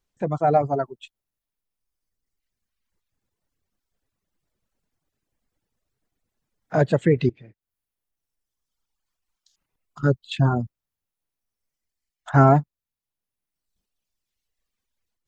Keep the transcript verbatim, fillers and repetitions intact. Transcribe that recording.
से मसाला वसाला कुछ। अच्छा फिर ठीक है। अच्छा। हाँ।